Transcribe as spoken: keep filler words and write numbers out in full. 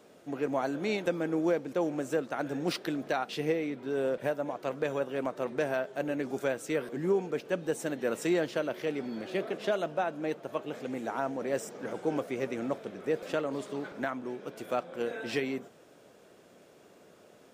من غير معلمين. ثم نواب تو مازالت عندهم مشكل نتاع شهايد هذا معترف به وهذا غير معترف بها، أن نلقوا فيها صيغ. اليوم باش تبدا السنة الدراسية إن شاء الله خالية من المشاكل، إن شاء الله بعد ما يتفق الإقليمي العام ورئاسة الحكومة في هذه النقطة بالذات إن شاء الله نوصلوا نعملوا اتفاق جيد.